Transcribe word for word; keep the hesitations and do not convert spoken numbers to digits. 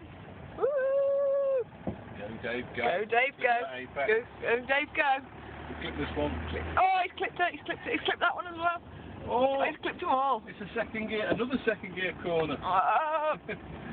Woo! Go, Dave, go. Go, Dave, go. Go, go, Dave, go. Clip this one. Clip. Oh, he's clipped it. He's clipped it. He's clipped that one as well. Oh, he's clipped them all. It's a second gear, another second gear corner. Oh.